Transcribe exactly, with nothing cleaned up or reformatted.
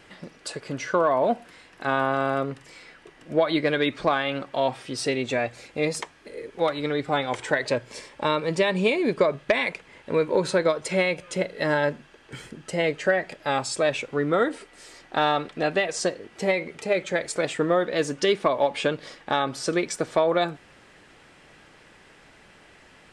to control um, what you're going to be playing off your C D J. Yes, what you're going to be playing off Traktor. Um, and down here we've got back, and we've also got tag, ta uh, tag track uh, slash remove. Um, now that's tag tag track slash remove as a default option. Um, selects the folder.